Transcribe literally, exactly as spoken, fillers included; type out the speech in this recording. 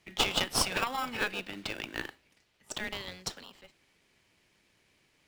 jiu-jitsu. How long have you been doing that? It started in twenty fifteen.